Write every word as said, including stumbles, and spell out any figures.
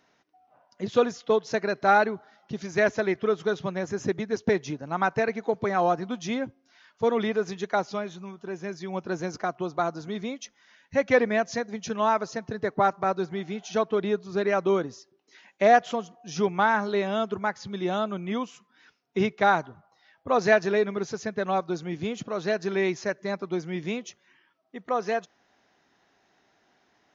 e solicitou do secretário que fizesse a leitura das correspondências recebidas e expedidas. Na matéria que compõe a ordem do dia, foram lidas as indicações de número trezentos e um a trezentos e quatorze barra dois mil e vinte, requerimento cento e vinte e nove a cento e trinta e quatro barra dois mil e vinte, de autoria dos vereadores Edson, Gilmar, Leandro, Maximiliano, Nilson e Ricardo. Projeto de lei número sessenta e nove barra dois mil e vinte, projeto de lei setenta barra dois mil e vinte e projeto